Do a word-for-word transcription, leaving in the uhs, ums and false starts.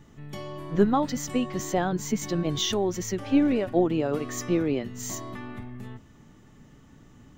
The multi-speaker sound system ensures a superior audio experience.